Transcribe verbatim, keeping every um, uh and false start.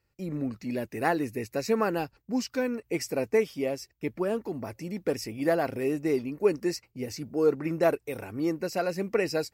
y multilaterales de esta semana buscan estrategias que puedan combatir y perseguir a las redes de delincuentes y así poder brindar herramientas a las empresas